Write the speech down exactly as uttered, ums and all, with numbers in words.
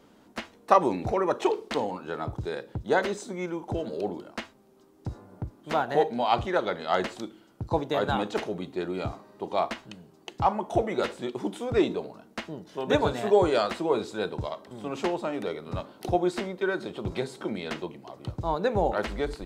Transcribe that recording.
多分これはちょっとじゃなくてやりすぎる子もおるやん。まあね、もう明らかにあいつこびてんな、あいつめっちゃこびてるやんとか、うん、あんまこびが強い普通でいいと思うね。うん、でもね、すごいやんすごいですねとか、うん、その賞賛言うたやけどな、こびすぎてるやつでちょっとゲスく見える時もあるやん。あでもあいつゲス